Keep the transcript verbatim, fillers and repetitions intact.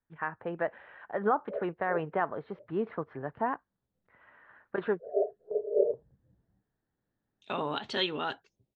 happy. But a love between fairy and devil is just beautiful to look at. Which would. Oh, I tell you what,